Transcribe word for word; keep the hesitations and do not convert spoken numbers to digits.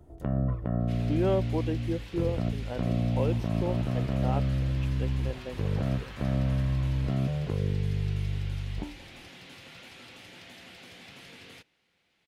Früher wurde hierfür in einem Holzturm ein Rad mit entsprechenden Länge aufgehängt.